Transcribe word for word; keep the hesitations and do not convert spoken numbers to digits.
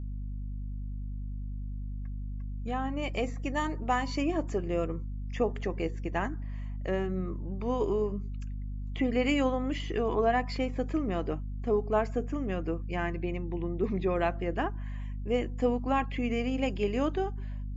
Yani eskiden ben şeyi hatırlıyorum. Çok çok eskiden. Eee, bu ıı, tüyleri yolunmuş e, olarak şey satılmıyordu. Tavuklar satılmıyordu yani benim bulunduğum coğrafyada. Ve tavuklar tüyleriyle geliyordu.